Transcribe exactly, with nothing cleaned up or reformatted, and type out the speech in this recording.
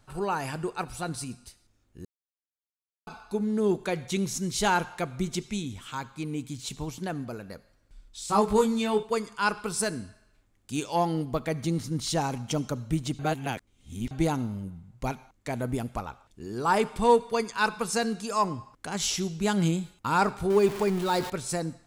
Hulai hadu arpusan sit. Kumnu ka jingsen syar ka B J P hakini ki chipos nam baladep. Saupunya upon arpusan ki ong baka jingsen syar jong ka B J P badak. Hibiang bat kada biang palak. Lai po pon arpusan ki ong. Kasyubiang hi. Arpuwe pon lai persen